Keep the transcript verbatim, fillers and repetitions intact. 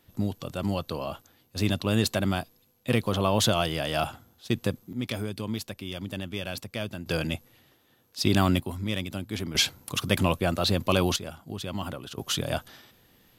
muuttaa tätä muotoa. Ja siinä tulee entistä enemmän erikoisalan osaajia ja sitten mikä hyöty on mistäkin ja miten ne viedään sitä käytäntöön, niin siinä on niin kuin mielenkiintoinen kysymys, koska teknologia antaa siihen paljon uusia, uusia mahdollisuuksia. Ja